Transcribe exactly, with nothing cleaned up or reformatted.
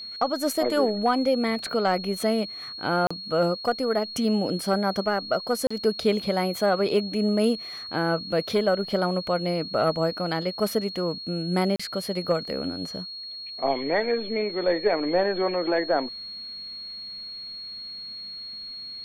अब जस्तै त्यो वान डे म्याचको लागि चाहिँ कतिवटा टिम हुन्छन् अथवा कसरी त्यो खेल खेलाइन्छ? अब एक दिनमै खेलहरू खेलाउनु पर्ने भएको हुनाले कसरी त्यो म्यानेज कसरी गर्दै हुनुहुन्छ? म्यानेजमेन्टको लागि चाहिँ हाम्रो म्यानेज गर्नुको लागि त हाम्रो